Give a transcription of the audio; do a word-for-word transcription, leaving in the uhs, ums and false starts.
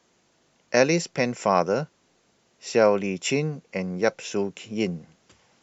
Alice Pennefather Siow Lee Chin and Yap Su Yin